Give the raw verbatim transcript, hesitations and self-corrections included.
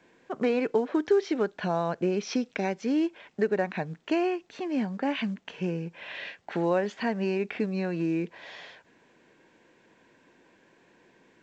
매일 오후 두 시부터 네 시까지 누구랑 함께 김혜영과 함께 구월 삼 일 금요일